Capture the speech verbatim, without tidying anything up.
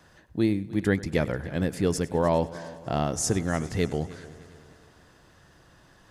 We we drink together, and it feels like we're all uh, sitting around a table.